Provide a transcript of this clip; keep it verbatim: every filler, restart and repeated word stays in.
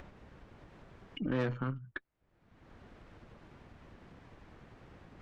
ايه فاهم.